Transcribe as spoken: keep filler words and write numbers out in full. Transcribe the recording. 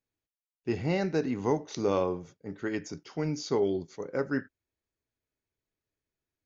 The hand that evokes love and creates a twin soul for every